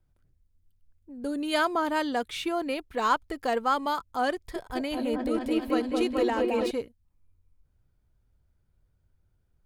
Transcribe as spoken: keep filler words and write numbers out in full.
દુનિયા મારા લક્ષ્યોને પ્રાપ્ત કરવામાં અર્થ અને હેતુથી વંચિત લાગે છે.